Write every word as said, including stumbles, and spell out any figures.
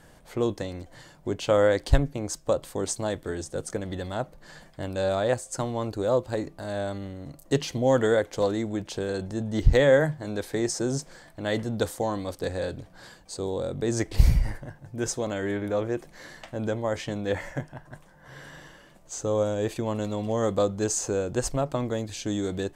floating, which are a camping spot for snipers. That's gonna be the map. And uh, I asked someone to help. I, um, Itch Mortar actually, which uh, did the hair and the faces, and I did the form of the head. So uh, basically, this one I really love it, and the Martian there. So uh, if you want to know more about this uh, this map, I'm going to show you a bit